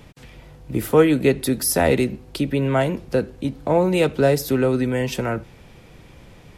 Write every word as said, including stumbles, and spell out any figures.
Before you get too excited, keep in mind that it only applies to low-dimensional